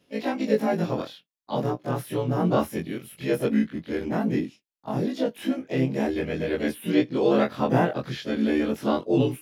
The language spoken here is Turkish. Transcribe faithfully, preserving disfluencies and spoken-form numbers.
Gereken bir detay daha var. Adaptasyondan bahsediyoruz, piyasa büyüklüklerinden değil. Ayrıca tüm engellemelere ve sürekli olarak haber akışlarıyla yaratılan olumsuz